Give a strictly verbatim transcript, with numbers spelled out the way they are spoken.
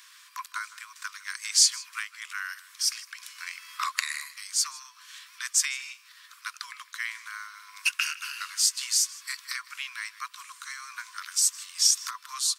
importante ho talaga is yung regular sleeping time. Okay. Okay, so let's say natulog kayo ng alas diyes every night, matulog kayo ng alas diyes, tapos